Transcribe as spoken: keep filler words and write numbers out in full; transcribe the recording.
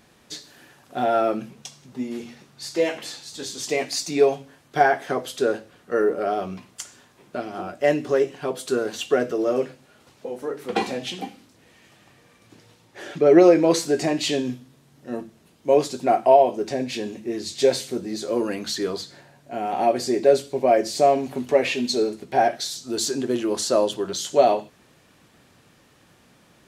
Um, the stamped, it's just a stamped steel pack helps to, or um, uh, end plate helps to spread the load over it for the tension. But really most of the tension, or most if not all of the tension, is just for these O-ring seals. Uh, obviously it does provide some compression so that the packs, this individual cells were to swell.